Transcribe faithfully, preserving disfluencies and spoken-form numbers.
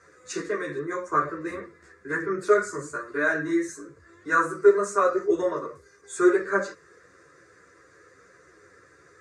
Çekemedin, yok farkındayım. Rapim traksın sen, real değilsin. Yazdıklarına sadık olamadın. Söyle kaç...